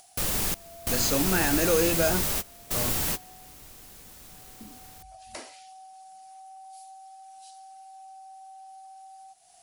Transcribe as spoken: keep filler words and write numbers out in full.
بس هما يعملوا ايه بقى؟ اه